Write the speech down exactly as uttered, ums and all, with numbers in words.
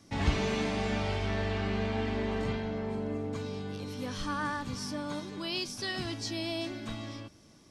If your heart is always searching